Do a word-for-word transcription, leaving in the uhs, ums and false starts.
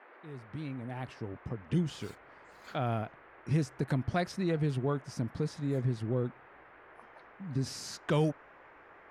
is being an actual producer. Uh, his the complexity of his work, the simplicity of his work, the scope